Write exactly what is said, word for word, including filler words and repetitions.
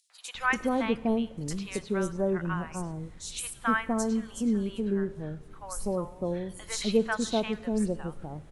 She tried, she tried to thank me, me but tears rose in her eyes. eyes. She signed to me to leave her, poor soul, as if she felt ashamed of herself.